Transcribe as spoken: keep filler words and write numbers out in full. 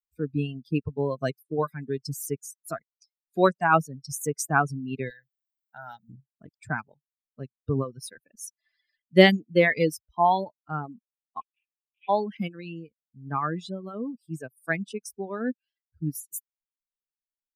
for being capable of like four hundred to six, sorry, four thousand to six thousand meter um, like travel, like below the surface. Then there is Paul um, Paul Henry Nargeolet. He's a French explorer who's